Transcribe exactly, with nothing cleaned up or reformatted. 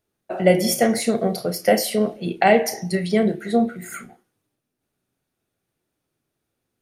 La distinction entre station et halte devient de plus en plus floue.